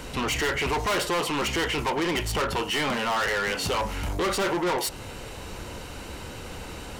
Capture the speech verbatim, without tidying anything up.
some restrictions. We'll probably still have some restrictions, but we didn't get to start till June in our area, so looks like we'll be able to